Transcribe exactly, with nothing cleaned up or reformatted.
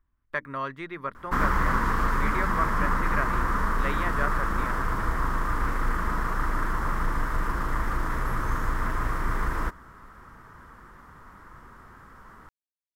Technology ਦੀ ਵਰਤੋਂ ਕਰਦਿਆਂ video conferencing ਰਾਹੀਂ ਲਈਆਂ ਜਾ ਸਕਦੀਆਂ ਹਨ।